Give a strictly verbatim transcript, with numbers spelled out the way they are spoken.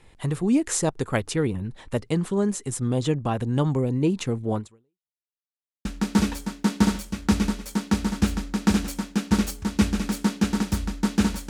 And if we accept the criterion that influence is measured by the number and nature of one's relationship,